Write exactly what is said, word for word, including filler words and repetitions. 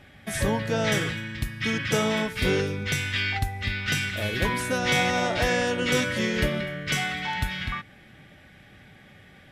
Son cœur tout en feu, elle aime ça, elle recule.